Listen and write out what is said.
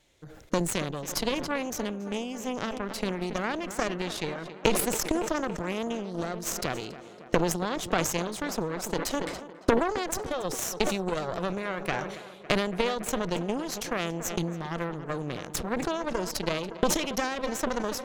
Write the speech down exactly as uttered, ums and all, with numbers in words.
than sandals. Today brings an amazing opportunity that I'm excited to share. It's the scoop on a brand new love study that was launched by Sandals Resorts that took the romance pulse, if you will, of America and unveiled some of the newest trends in modern romance. We're going to go over those today. We'll take a dive into some of the most